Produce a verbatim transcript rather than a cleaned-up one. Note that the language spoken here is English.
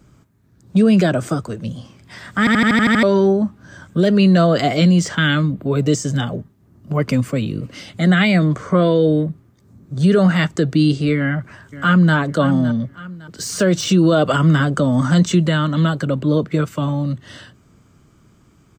you ain't gotta fuck with me. I know, let me know at any time where this is not working for you. And I am pro, you don't have to be here. I'm not going to search you up. I'm not going to hunt you down. I'm not going to blow up your phone.